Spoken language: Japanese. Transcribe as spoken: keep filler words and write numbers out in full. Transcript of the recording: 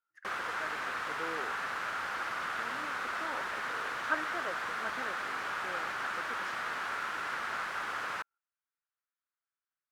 作ったことあるんですけど、もも肉と、えっと、春キャベツ、まあ、キャベツ入れて、あとちょっと